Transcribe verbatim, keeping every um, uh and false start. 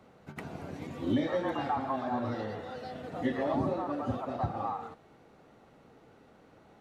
लेने में नाकामयाब रहे, एक अवसर बन सकता था।